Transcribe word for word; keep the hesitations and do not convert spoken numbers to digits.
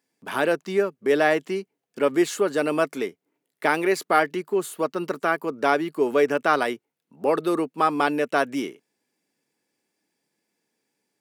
भारतीय, बेलायती र विश्व जनमतले काङ्ग्रेस पार्टीको स्वतन्त्रताको दावीको वैधतालाई बढ्दो रूपमा मान्यता दिए।